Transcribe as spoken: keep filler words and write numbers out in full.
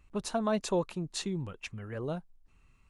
But am I talking too much, Marilla?